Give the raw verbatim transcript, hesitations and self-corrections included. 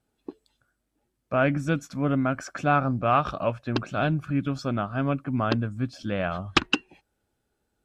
Beigesetzt wurde Max Clarenbach auf dem kleinen Friedhof seiner Heimatgemeinde Wittlaer.